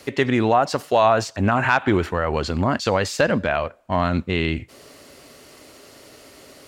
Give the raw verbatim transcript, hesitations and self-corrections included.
negativity, lots of flaws, and not happy with where I was in life. So I set about on a